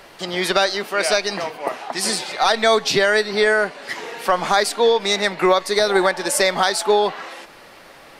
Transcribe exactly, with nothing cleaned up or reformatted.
Can you use about you for yeah, a second? Go for it. This is, I know Jared here from high school. Me and him grew up together. We went to the same high school.